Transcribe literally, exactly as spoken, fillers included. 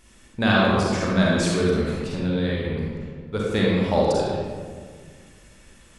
Now there was a tremendous rhythmic cannonading. The thing halted.